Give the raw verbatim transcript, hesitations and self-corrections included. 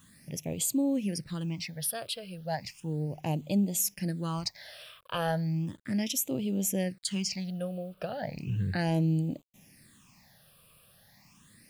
but it's very small. He was a parliamentary researcher who worked for um, in this kind of world. Um, and I just thought he was a totally normal guy. Mm-hmm. Um,